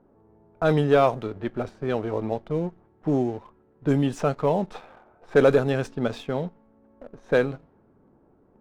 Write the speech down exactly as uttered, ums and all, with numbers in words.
un milliard de déplacés environnementaux pour deux mille cinquante. C'est la dernière estimation, celle